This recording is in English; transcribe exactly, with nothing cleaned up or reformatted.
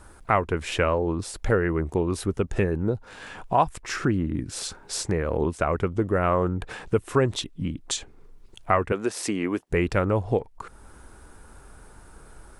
out of shells, periwinkles with a pin, off trees, snails out of the ground, the French eat, out of the sea with bait on a hook.